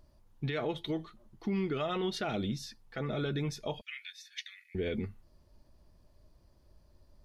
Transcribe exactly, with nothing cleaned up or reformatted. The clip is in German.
Der Ausdruck cum grano salis kann allerdings auch anders verstanden werden.